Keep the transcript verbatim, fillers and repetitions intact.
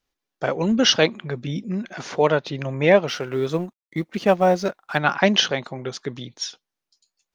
Bei unbeschränkten Gebieten erfordert die numerische Lösung üblicherweise eine Einschränkung des Gebiets.